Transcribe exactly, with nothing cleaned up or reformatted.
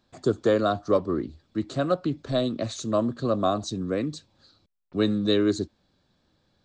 act of daylight robbery. We cannot be paying astronomical amounts in rent when there is a